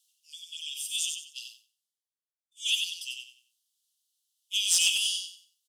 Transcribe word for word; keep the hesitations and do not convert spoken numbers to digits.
nous le faisons. En réalité, nous avons